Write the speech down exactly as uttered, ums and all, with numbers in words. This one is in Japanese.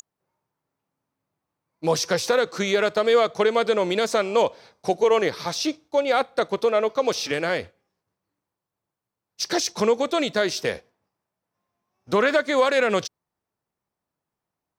もしかしたら悔い改めはこれまでの皆さんの心に端っこにあったことなのかもしれない。しかしこのことに対してどれだけ我らの